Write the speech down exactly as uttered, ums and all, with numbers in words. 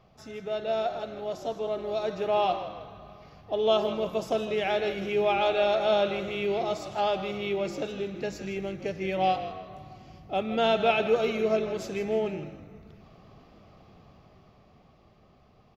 بلاء وصبرا وأجرا. اللهم فصل عليه وعلى آله وأصحابه وسلم تسليما كثيرا. أما بعد أيها المسلمون،